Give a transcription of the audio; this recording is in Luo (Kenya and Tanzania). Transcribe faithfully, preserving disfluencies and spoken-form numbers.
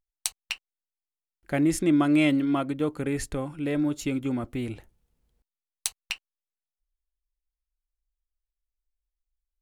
Kanisni mang'eny mag Jokristo lemo chieng' Jumapil.